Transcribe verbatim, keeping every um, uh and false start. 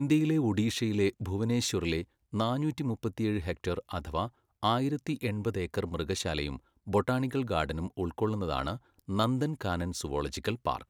ഇന്ത്യയിലെ ഒഡീഷയിലെ ഭുവനേശ്വറിലെ നാന്നൂറ്റി മുപ്പത്തിയേഴ് ഹെക്ടർ അഥവാ ആയിരത്തി എൺപത് ഏക്കർ മൃഗശാലയും ബൊട്ടാണിക്കൽ ഗാർഡനും ഉൾക്കൊള്ളുന്നതാണ് നന്ദൻകാനൻ സുവോളജിക്കൽ പാർക്ക്.